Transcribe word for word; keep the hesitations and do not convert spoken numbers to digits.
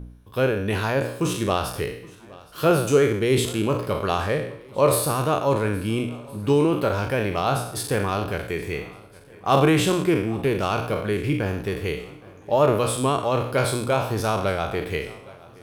गर नहायत खुश लिबास थे। खज़ जो एक बेश कीमत कपड़ा है और सादा और रंगीन दोनों तरह का लिबास इस्तेमाल करते थे। अब रेशम के बूटेदार कपड़े भी पहनते थे और वस्मा और कसम का खिजाब लगाते थे।